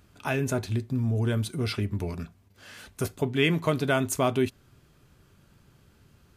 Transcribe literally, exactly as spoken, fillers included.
allen Satellitenmodems überschrieben wurden. Das Problem konnte dann zwar durch